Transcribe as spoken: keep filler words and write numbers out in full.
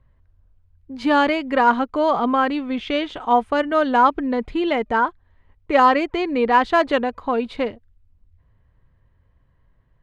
જ્યારે ગ્રાહકો અમારી વિશેષ ઓફરનો લાભ નથી લેતા ત્યારે તે નિરાશાજનક હોય છે.